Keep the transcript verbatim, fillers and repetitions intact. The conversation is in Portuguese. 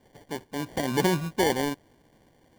É bem diferente.